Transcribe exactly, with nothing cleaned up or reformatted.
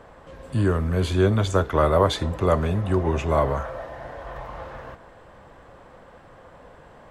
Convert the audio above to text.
I on més gent es declarava simplement iugoslava.